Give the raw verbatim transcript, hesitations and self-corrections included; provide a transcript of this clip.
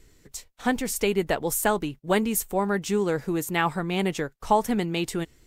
Hunter stated that Will Selby, Wendy's former jeweler who is now her manager, called him in May to